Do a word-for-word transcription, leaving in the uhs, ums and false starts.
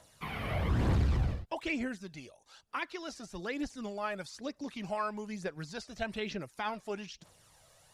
Okay, here's the deal. Oculus is the latest in the line of slick-looking horror movies that resist the temptation of found footage